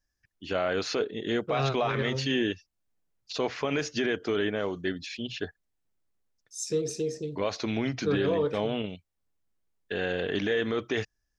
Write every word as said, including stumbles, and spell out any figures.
Já, eu sou, eu Ah, legal. particularmente sou fã desse diretor aí, né, o David Fincher. Sim, sim, sim. Gosto muito Não, ele é dele, ótimo. então é, ele é meu terceiro